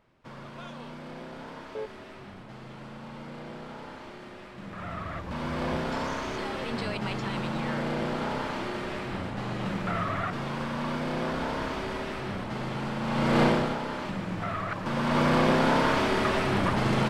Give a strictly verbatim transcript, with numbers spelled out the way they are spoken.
Enjoyed my time in Europe.